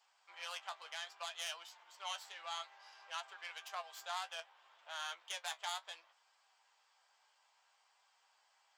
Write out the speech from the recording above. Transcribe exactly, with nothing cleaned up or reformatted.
early couple of games, but yeah, it was, it was nice to, um, you know, after a bit of a troubled start, to um, get back up and